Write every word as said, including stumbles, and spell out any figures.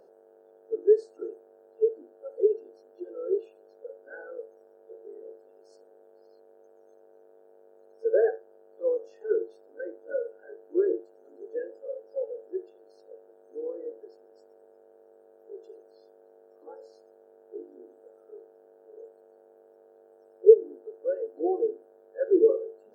The mystery hidden for ages and generations, but now revealed to his sons. To them, God chose to make known how great among the Gentiles are the riches of the glory of this mystery, which is Christ in you, the hope of glory. Him we proclaim, warning everyone and